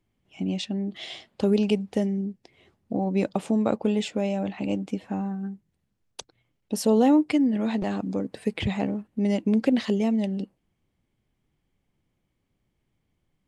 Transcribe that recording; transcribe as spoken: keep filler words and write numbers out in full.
يعني عشان طويل جدا، وبيوقفون بقى كل شوية والحاجات دي. ف بس والله ممكن نروح دهب برضه، فكرة حلوة. من ال... ممكن نخليها من ال...